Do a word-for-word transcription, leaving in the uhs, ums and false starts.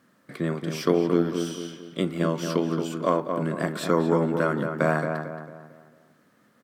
Connect with the shoulders. Inhale, shoulders up, and then exhale, roll them down your back.